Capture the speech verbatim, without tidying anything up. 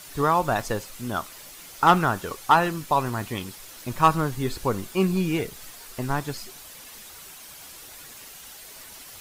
Through all that says, no, I'm not a joke. I'm following my dreams. And Cosmo is here supporting me. And he is. And I just...